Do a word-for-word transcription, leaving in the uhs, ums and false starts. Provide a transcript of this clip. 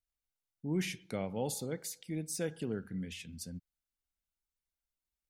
Ushakov also executed secular commissions and